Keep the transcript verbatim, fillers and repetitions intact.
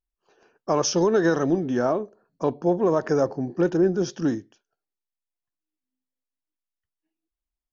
A la Segona Guerra Mundial el poble va quedar completament destruït.